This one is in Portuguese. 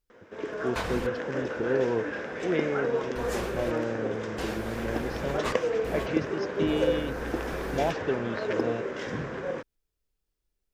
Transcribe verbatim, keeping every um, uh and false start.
Os que a gente comentou, o Eminem, falando, são artistas que mostram isso, né?